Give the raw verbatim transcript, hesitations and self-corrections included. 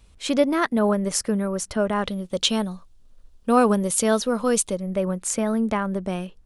She did not know when the schooner was towed out into the channel, nor when the sails were hoisted and they went sailing down the bay.